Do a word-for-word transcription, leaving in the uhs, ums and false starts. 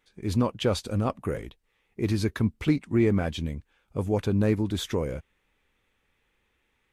is not just an upgrade, it is a complete reimagining of what a naval destroyer